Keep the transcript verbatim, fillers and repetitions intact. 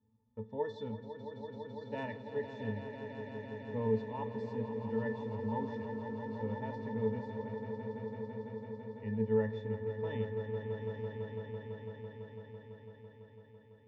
The force of static friction goes opposite the direction of motion, so it has to go this way, in the direction of the plane.